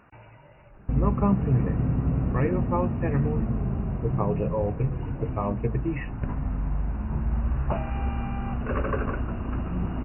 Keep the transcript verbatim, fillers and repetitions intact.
No compliment, pray without ceremony, without the organ, without repetition.